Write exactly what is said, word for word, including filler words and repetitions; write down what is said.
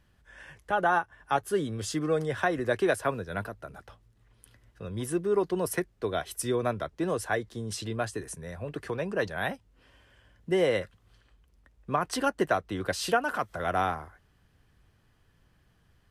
ただ、熱い蒸し風呂に入るだけがサウナじゃなかったんだと。その水風呂とのセットが必要なんだっていうのを最近知りましてですね。ほんと去年ぐらいじゃない？で、間違ってたっていうか知らなかったから、